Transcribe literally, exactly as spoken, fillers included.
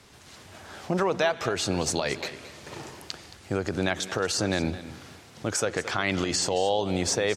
Wonder what that person was like. You look at the next person and looks like a kindly soul, and you say,